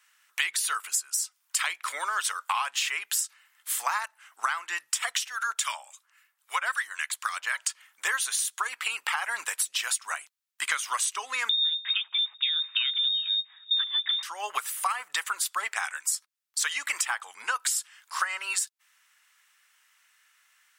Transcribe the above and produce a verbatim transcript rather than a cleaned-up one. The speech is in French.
Big surfaces, tight corners or odd shapes, flat, rounded, textured or tall. Whatever your next project, there's a spray paint pattern that's just right. Because Rust-Oleum control with five different spray patterns. So you can tackle nooks, crannies,